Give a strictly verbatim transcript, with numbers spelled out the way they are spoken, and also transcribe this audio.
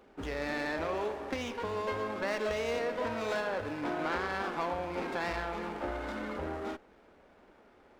Gentle people that live and love in my hometown.